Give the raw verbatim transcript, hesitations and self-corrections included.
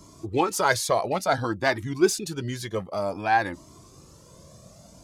once I saw, once I heard that, if you listen to the music of uh, Aladdin,